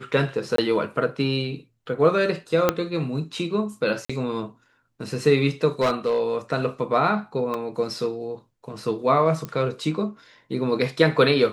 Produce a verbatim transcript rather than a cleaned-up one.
frustrante. O sea, yo igual partí. Recuerdo haber esquiado, creo que muy chico, pero así como. No sé si he visto cuando están los papás como con sus con sus guaguas, sus cabros chicos, y como que esquían con ellos.